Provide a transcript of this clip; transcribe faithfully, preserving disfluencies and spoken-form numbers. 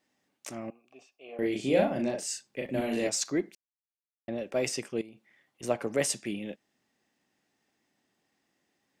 um, this area here, and that's known as our script, and it basically is like a recipe in it.